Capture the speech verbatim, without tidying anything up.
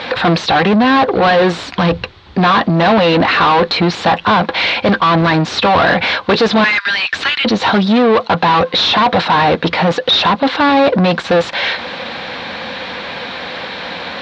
from starting that was like not knowing how to set up an online store, which is why I'm really excited to tell you about Shopify, because Shopify makes this